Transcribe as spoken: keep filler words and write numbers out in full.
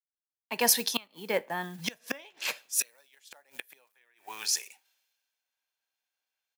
I guess we can't eat it then. You think? Sarah, you're starting to feel very woozy.